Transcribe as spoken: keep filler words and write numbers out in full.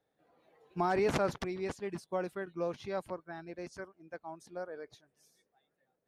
Marius has previously disqualified Gloria for candidature in the councillor elections.